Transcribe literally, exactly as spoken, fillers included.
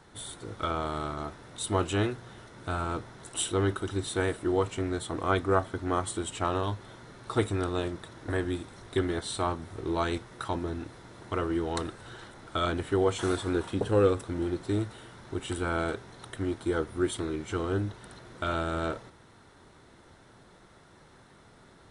uh, smudging. Uh, so let me quickly say, if you're watching this on iGraphic Masters channel, click in the link, maybe give me a sub, like, comment, whatever you want. Uh, and if you're watching this on the tutorial community, which is a community I've recently joined, uh,